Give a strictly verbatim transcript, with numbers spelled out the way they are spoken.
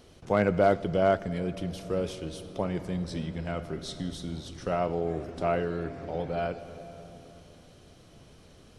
Playing a back-to-back and the other team's fresh, there's plenty of things that you can have for excuses, travel, tired, all that.